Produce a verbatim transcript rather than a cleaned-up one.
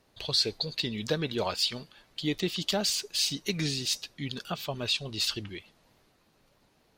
procès continu d'amélioration qui est efficace si existe une information distribuée.